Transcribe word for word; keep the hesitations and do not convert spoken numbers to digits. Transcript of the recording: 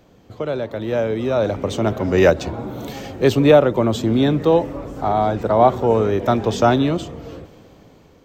Mejora la calidad de vida de las personas con V I H. Es un día de reconocimiento al trabajo de tantos años